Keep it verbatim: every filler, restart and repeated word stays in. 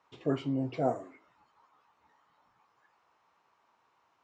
person in town.